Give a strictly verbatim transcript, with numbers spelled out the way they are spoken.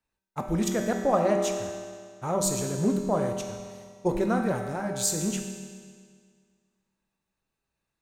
A política é até poética, tá? Ou seja, ela é muito poética, porque, na verdade, se a gente